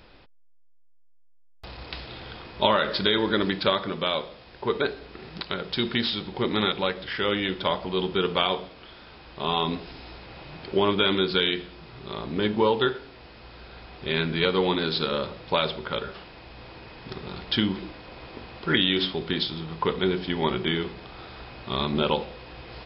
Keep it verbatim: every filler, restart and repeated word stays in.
Alright, today we're going to be talking about equipment. I have two pieces of equipment I'd like to show you, talk a little bit about. Um, one of them is a uh, MIG welder, and the other one is a plasma cutter. Uh, two pretty useful pieces of equipment if you want to do uh, metal